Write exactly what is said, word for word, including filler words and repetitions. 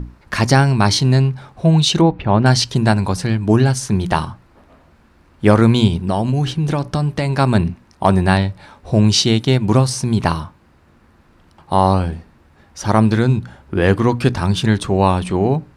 가장 맛있는 홍시로 변화시킨다는 것을 몰랐습니다. 여름이 너무 힘들었던 땡감은 어느 날 홍시에게 물었습니다. 아, 사람들은 왜 그렇게 당신을 좋아하죠?